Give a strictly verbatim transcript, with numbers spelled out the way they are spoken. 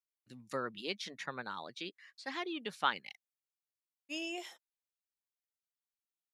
the verbiage and terminology. So how do you define it? We